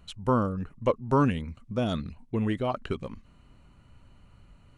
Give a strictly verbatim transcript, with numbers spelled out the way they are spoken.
burned, but burning then when we got to them.